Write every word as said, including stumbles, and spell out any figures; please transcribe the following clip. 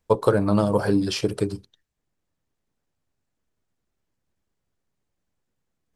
بفكر ان انا اروح الشركة دي.